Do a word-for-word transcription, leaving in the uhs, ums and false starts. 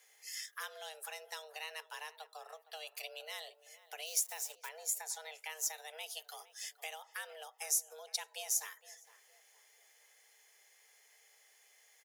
AMLO enfrenta un gran aparato corrupto y criminal. Priistas y panistas son el cáncer de México, pero AMLO es mucha pieza.